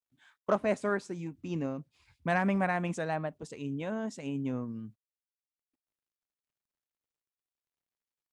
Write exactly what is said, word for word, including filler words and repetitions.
professor sa U P, no? Maraming maraming salamat po sa inyo, sa inyong